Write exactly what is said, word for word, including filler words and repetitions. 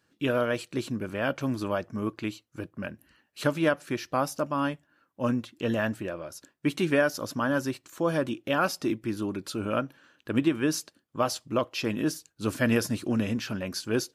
ihrer rechtlichen Bewertung soweit möglich widmen. Ich hoffe, ihr habt viel Spaß dabei und ihr lernt wieder was. Wichtig wäre es aus meiner Sicht, vorher die erste Episode zu hören, damit ihr wisst, was Blockchain ist, sofern ihr es nicht ohnehin schon längst wisst.